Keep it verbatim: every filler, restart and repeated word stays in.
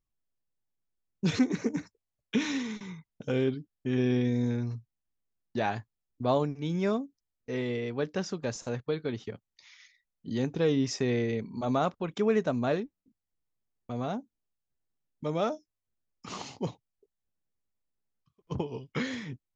A ver, eh, ya. Va un niño eh, vuelta a su casa después del colegio. Y entra y dice, mamá, ¿por qué huele tan mal? Mamá, mamá.